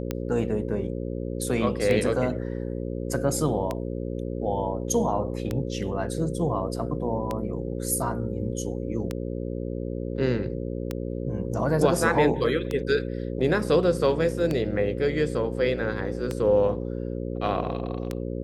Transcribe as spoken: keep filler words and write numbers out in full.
对对对，所以 okay, 所以这个 okay. 这个是我我做好挺久了，就是做好差不多有三年左右。嗯嗯，然后在这个时候，三年左右，其实你那时候的收费是你每个月收费呢，还是说呃